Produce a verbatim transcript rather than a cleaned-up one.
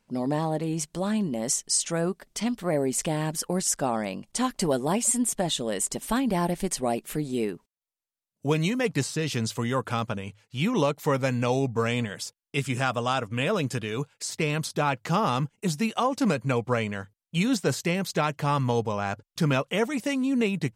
abnormalities, blindness, stroke, temporary scabs, or scarring. Talk to a licensed specialist to find out if it's right for you. When you make decisions for your company, you look for the no-brainers. If you have a lot of mailing to do, Stamps dot com is the ultimate no-brainer. Use the Stamps dot com mobile app to mail everything you need to